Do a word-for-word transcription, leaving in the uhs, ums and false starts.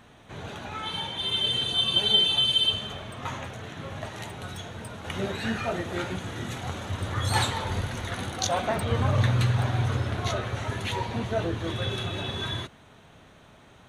Tata